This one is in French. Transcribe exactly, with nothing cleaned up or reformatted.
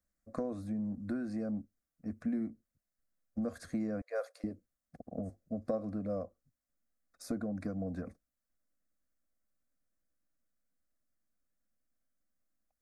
à cause d'une deuxième et plus meurtrière guerre qui est, on, on parle de la Seconde Guerre mondiale.